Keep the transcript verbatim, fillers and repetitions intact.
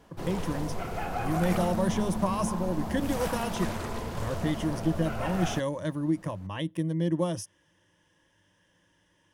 Patrons, you make all of our shows possible. We couldn't do it without you. And our patrons get that bonus show every week called Mike in the Midwest.